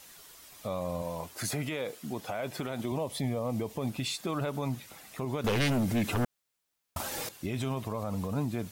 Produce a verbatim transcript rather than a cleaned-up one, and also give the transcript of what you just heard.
어, 두세 개 뭐 다이어트를 한 적은 없으면 몇 번 이렇게 시도를 해본 결과 내린 그 결과 예전으로 돌아가는 거는 이제